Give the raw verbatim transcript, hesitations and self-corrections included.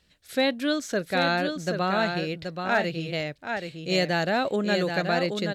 Federal ਸਰਕਾਰ ਦਬਾਅ ਹੇਠ ਆ ਰਹੀ ਹੈ। ਇਹ ਅਦਾਰਾ ਉਹਨਾਂ ਲੋਕਾਂ ਬਾਰੇ ਚਿੰਤਾ